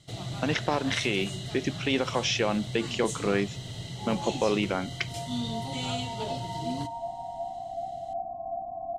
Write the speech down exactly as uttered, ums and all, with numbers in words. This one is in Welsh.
Yn eich barn chi, beth yw prif achosion beichiogrwydd mewn pobl ifanc?